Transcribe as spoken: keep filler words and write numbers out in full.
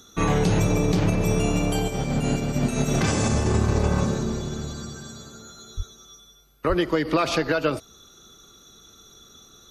Oni koji plaše građanstvo